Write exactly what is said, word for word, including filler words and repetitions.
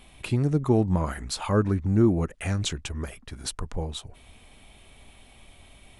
King of the Gold Mines hardly knew what answer to make to this proposal.